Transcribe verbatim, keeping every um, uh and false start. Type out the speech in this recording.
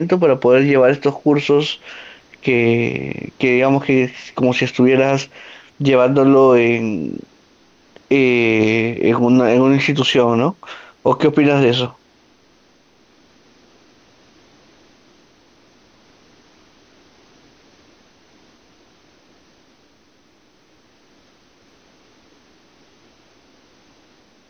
para poder llevar estos cursos que, que digamos que es como si estuvieras llevándolo en, eh, en una, en una institución, ¿no? ¿O qué opinas de eso?